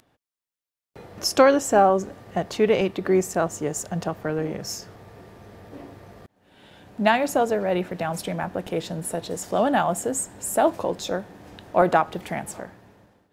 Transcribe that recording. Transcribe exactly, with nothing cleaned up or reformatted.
Store the cells at two to eight degrees Celsius until further use. Now your cells are ready for downstream applications such as flow analysis, cell culture, or adoptive transfer.